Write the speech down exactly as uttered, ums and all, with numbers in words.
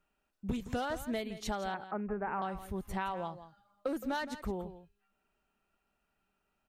We first met each other under the Eiffel Tower. It was magical.